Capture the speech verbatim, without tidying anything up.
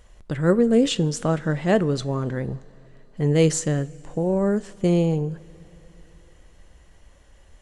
But her relations thought her head was wandering, and they said, "Poor thing."